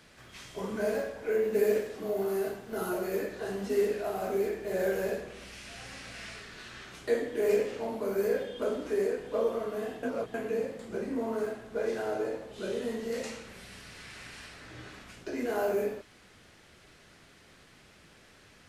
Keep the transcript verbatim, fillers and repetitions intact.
ഒന്ന് രണ്ട് മൂന്ന് നാല് അഞ്ച് ആറ് ഏഴ് എട്ട് ഒമ്പത് പത്ത് പതിനൊന്ന് പന്ത്രണ്ട് പതിമൂന്ന് പതിനാല് പതിനഞ്ച് പതിനാറ്